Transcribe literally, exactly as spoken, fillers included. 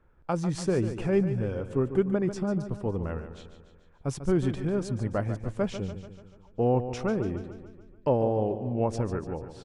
As you say, he came here for a good many times before the marriage. I suppose you'd hear something about his profession, or trade, or whatever it was.